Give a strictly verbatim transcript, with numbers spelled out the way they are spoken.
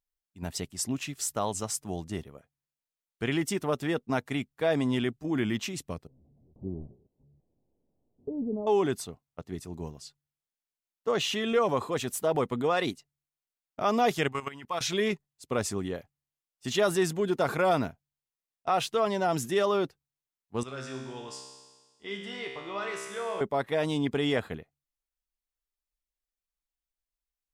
и на всякий случай встал за ствол дерева. Прилетит в ответ на крик камень или пуля, лечись потом. «Иди на улицу», — ответил голос. «Тощий Лёва хочет с тобой поговорить». «А нахер бы вы не пошли?» — спросил я. «Сейчас здесь будет охрана». «А что они нам сделают?» — возразил голос. «Иди, поговори с Лёвой, пока они не приехали».